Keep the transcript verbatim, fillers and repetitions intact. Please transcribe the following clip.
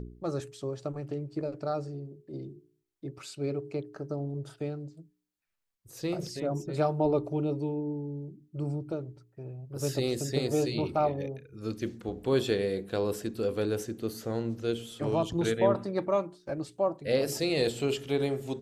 mas as pessoas também têm que ir atrás e, e, e perceber o que é que cada um defende. Sim, ah, sim, já, sim. já é uma lacuna do, do votante, que noventa por cento sim, sim, sim. Não estava... é, do tipo, pois é aquela situ... a velha situação das pessoas. Eu voto no quererem... Sporting e pronto, é no Sporting. É, sim, é as pessoas quererem votar